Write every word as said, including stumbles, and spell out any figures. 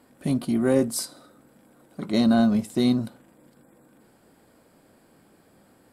Pinky reds, again only thin.